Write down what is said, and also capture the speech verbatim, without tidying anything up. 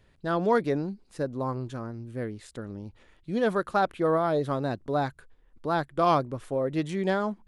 "Now, Morgan," said Long John very sternly, "you never clapped your eyes on that black, black dog before, did you now?